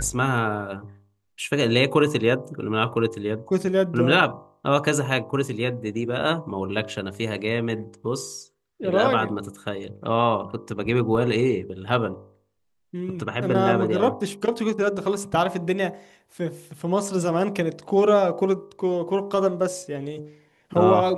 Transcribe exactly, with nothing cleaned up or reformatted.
اسمها مش فاكر، اللي هي كرة اليد، كنا بنلعب كرة اليد. كرة اليد كنا اه. بنلعب اه كذا حاجة. كرة اليد دي بقى ما اقولكش انا فيها جامد، بص يا إلى أبعد راجل. ما تتخيل. اه كنت بجيب جوال ايه بالهبل. كنت مم. بحب انا اللعبة ما دي أوي. جربتش جربت كرة اليد خالص. انت عارف الدنيا في في في مصر زمان كانت كورة كرة كرة كرة قدم بس يعني. هو اه